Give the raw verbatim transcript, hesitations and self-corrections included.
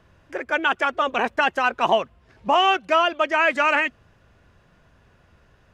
करना चाहता हूं भ्रष्टाचार का। और बहुत गाल बजाए जा रहे हैं